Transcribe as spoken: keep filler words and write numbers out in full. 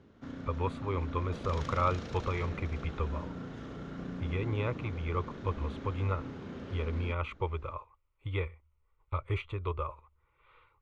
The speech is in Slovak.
a vo svojom dome sa ho kráľ potajomky vypytoval. Je nejaký výrok od Hospodina? Jeremiáš povedal, je. A ešte dodal,